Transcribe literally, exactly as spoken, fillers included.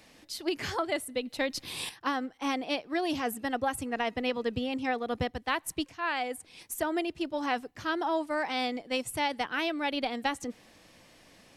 We call this Big Church, um, and it really has been a blessing that I've been able to be in here a little bit, but that's because so many people have come over and they've said that I am ready to invest in